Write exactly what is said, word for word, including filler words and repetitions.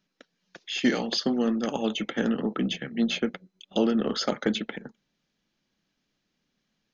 She also won the All Japan Open Championship held in Osaka, Japan.